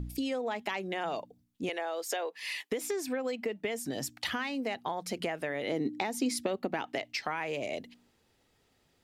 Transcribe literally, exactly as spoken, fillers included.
feel like I know. You know, so this is really good business, tying that all together. And as he spoke about that triad,